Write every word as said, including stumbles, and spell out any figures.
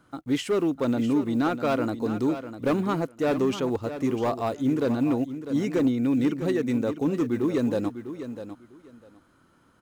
ವಿಶ್ವರೂಪನನ್ನು ವಿನಾಕಾರಣ ಕೊಂದು ಬ್ರಹ್ಮಹತ್ಯಾ ದೋಷವು ಹತ್ತಿರುವ ಆ ಇಂದ್ರನನ್ನು ಈಗ ನೀನು ನಿರ್ಭಯದಿಂದ ಕೊಂದು ಬಿಡು ಎಂದನು.